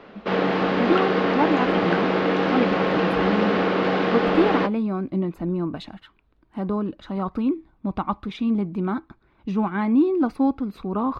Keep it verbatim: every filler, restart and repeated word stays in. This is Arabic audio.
هدول لا بيعرفوا الله ولا بيعرفوا الإنسانية، وكتير عليهم إنه نسميهم بشر. هدول شياطين متعطشين للدماء، جوعانين لصوت الصراخ